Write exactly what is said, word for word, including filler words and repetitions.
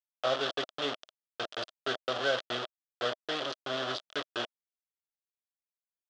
Other techniques such as cryptography were previously restricted